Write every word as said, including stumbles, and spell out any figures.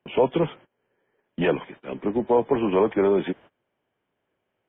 nosotros, y a los que están preocupados por su salud quiero decir,